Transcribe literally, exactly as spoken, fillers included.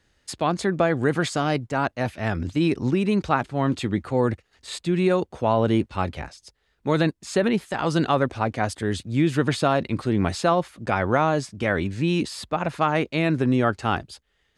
Sponsored by Riverside dot f m, the leading platform to record studio-quality podcasts. More than seventy thousand other podcasters use Riverside, including myself, Guy Raz, Gary Vee, Spotify, and the New York Times.